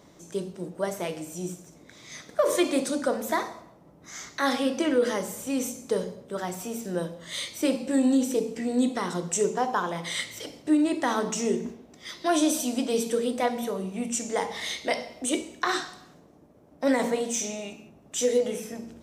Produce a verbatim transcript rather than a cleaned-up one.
C'était pourquoi ça existe. Pourquoi vous faites des trucs comme ça? Arrêtez le raciste, le racisme. C'est puni, c'est puni par Dieu, pas par là. C'est puni par Dieu. Moi, j'ai suivi des story time sur YouTube là. Mais je, ah, on a failli tirer dessus.